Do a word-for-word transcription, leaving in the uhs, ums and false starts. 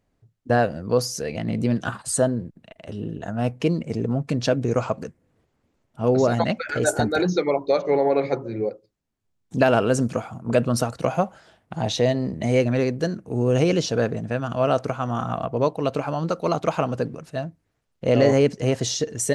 ده بص يعني دي من احسن الاماكن اللي ممكن شاب يروحها بجد. هو بس انا هناك انا انا هيستمتع. لسه ما رحتهاش ولا مره لحد دلوقتي. لا لا لازم تروحها بجد، بنصحك تروحها عشان هي جميلة جدا، وهي للشباب يعني فاهم، ولا هتروحها مع باباك ولا هتروحها مع مامتك ولا هتروحها لما تكبر فاهم. هي لا اه. هي هي في الش- السن